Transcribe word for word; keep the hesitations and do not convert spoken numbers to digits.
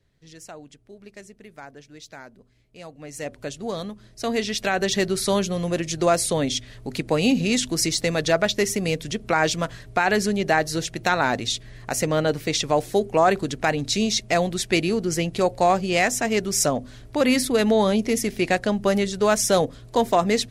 de saúde públicas e privadas do Estado. Em algumas épocas do ano, são registradas reduções no número de doações, o que põe em risco o sistema de abastecimento de plasma para as unidades hospitalares. A Semana do Festival Folclórico de Parintins é um dos períodos em que ocorre essa redução. Por isso, o Hemoan intensifica a campanha de doação, conforme